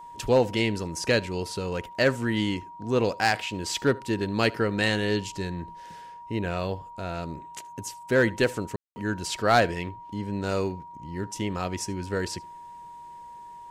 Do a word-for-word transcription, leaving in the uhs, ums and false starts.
twelve games on the schedule, so like every little action is scripted and micromanaged, and you know, um, it's very different from what you're describing, even though your team obviously was very successful.